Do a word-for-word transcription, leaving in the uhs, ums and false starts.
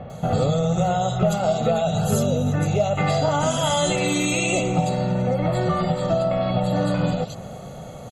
Mengapa setiap hari